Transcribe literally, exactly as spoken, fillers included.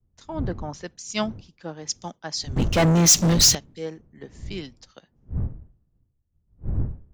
l'électron de conception qui correspond à ce mécanisme s'appelle le filtre.